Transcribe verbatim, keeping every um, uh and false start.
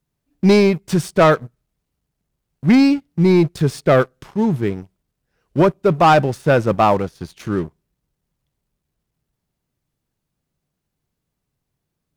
need to start, we need to start proving what the Bible says about us is true.